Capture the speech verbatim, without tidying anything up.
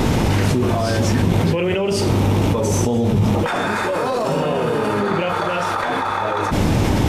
Two eyes. So what do we notice? Bubble. Bubble.